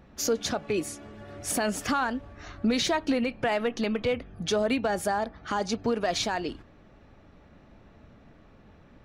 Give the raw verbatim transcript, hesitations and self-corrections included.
सौ छब्बीस। संस्थान मिशा क्लिनिक प्राइवेट लिमिटेड, जौहरी बाजार, हाजीपुर, वैशाली।